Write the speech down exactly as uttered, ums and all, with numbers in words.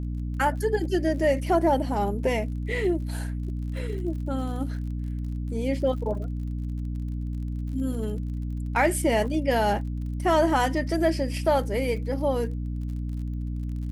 啊，对对对对对，跳跳糖，对。嗯，你一说我嗯，而且那个跳跳糖就真的是吃到嘴里之后